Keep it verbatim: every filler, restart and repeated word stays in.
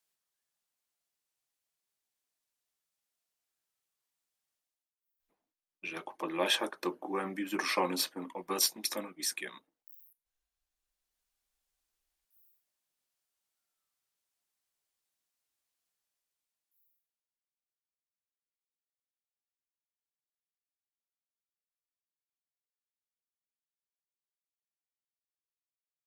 Rzekł Podlasiak do głębi wzruszony swym obecnym stanowiskiem.